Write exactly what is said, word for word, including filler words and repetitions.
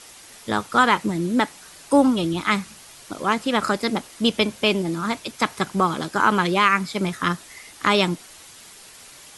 แล้วก็แบบเหมือนแบบกุ้งอย่างเงี้ยอ่ะแบบว่าที่แบบเขาจะแบบมีเป็นๆอะเนาะให้จับจากบ่อแล้วก็เอามาย่างใช่ไหมคะอ่ะอย่าง